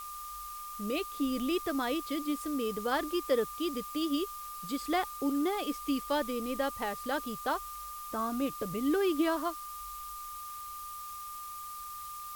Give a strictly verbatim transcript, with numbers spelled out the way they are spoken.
में खीरली तिमाही च जिस मेदवार गी तरक्की दित्ती ही, जिसलै उ'न्नै इस्तीफा देने दा फैसला कीता तां में टबिल्ल होई गेआ हा।